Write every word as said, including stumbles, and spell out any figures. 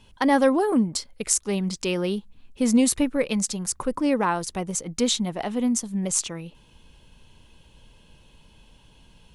"Another wound!" exclaimed Daly, his newspaper instincts quickly aroused by this addition of evidence of mystery.